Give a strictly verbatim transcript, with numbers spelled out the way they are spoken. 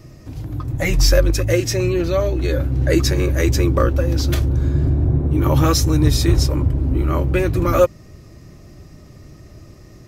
eight, seventeen, eighteen years old, yeah, eighteen, eighteen birthday or something. You know, hustling and shit. So, you know, been through my up.